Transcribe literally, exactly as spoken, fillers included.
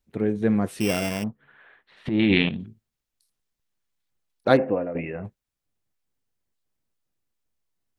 Pero es demasiado. Sí, hay toda la vida.